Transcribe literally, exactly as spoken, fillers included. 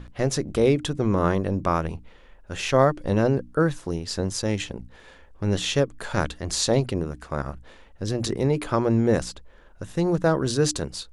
Hence it gave to the mind and body a sharp and unearthly sensation when the ship cut and sank into the cloud, as into any common mist, a thing without resistance,